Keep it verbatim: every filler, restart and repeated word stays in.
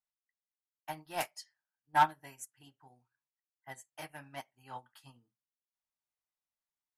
And yet none of these people has ever met the old king.